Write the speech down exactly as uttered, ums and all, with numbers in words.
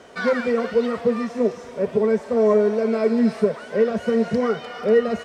En première position. Et pour l'instant, Lana Agnus, elle a cinq points. Elle a